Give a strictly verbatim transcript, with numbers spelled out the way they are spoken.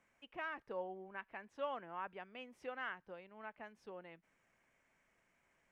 dedicato una canzone o abbia menzionato in una canzone